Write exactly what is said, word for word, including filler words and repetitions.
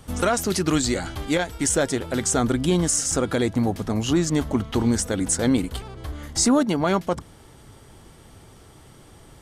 Здравствуйте, друзья! Я писатель Александр Генис с сорокалетним опытом в жизни в культурной столице Америки. Сегодня в моем подкасте